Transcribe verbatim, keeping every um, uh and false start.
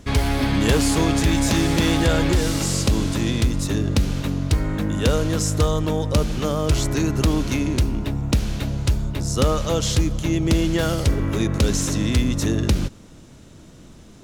Не судите меня, не судите, я не стану однажды другим. За ошибки меня вы простите.